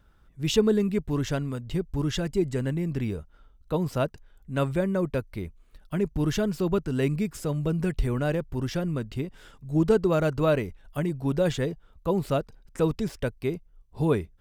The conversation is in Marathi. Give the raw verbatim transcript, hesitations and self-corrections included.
विषमलिंगी पुरुषांमध्ये पुरुषाचे जननेंद्रिय कंसात नव्याण्णऊ टक्के आणि पुरुषांसोबत लैंगिक संबंध ठेवणाऱ्या पुरुषांमध्ये गुदद्वाराद्वारे आणि गुदाशय कंसात चौतीस टक्के होय.